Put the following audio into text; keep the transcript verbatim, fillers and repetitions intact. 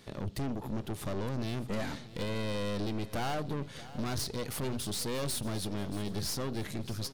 o tempo, como tu falou, né? É, é limitado, mas é, foi um sucesso, mais uma, uma edição de Quinto Festival